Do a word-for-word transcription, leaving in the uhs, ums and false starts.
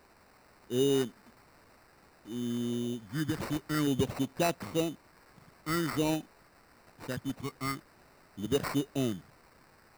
Et, et du verset un au verset quatre, premier Jean, chapitre un, le verset un.